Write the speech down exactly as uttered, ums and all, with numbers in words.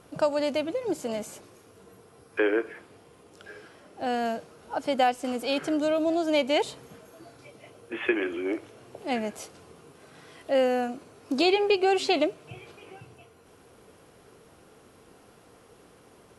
Kabul edebilir misiniz? Evet. Ee, affedersiniz, eğitim durumunuz nedir? Lise mezunuyum. Evet. Ee, gelin bir görüşelim.